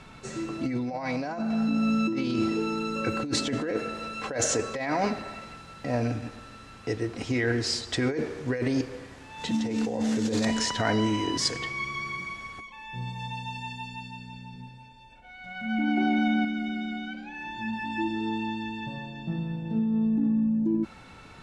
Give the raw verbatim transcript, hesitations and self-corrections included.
You line up the Acousti-Grip, press it down, and it adheres to it, ready to take off for the next time you use it.